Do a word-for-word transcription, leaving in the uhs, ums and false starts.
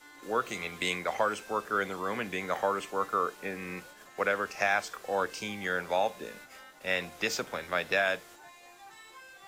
working and being the hardest worker in the room and being the hardest worker in whatever task or team you're involved in. And discipline. My dad